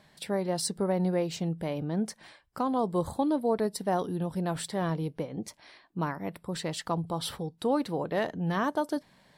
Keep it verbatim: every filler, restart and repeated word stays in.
Australia Superannuation Payment kan al begonnen worden terwijl u nog in Australië bent, maar het proces kan pas voltooid worden nadat het